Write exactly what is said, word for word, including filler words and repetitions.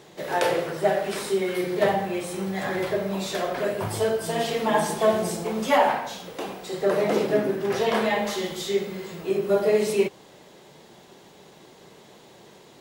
Zapisy planu jest inny, ale to mniejsza o to. I co, co się ma stąd z tym dziać? Czy to będzie do wydłużenia, czy, czy bo to jest